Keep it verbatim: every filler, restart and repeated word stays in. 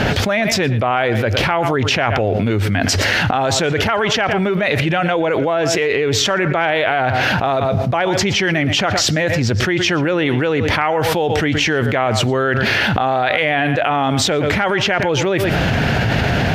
planted by the Calvary Chapel movement. Uh, so the Calvary Chapel movement, if you don't know what it was, it, it was started by a, a Bible teacher named Chuck Smith. He's a preacher, really, really powerful preacher of God's Word. Uh, and um, so Calvary Chapel is really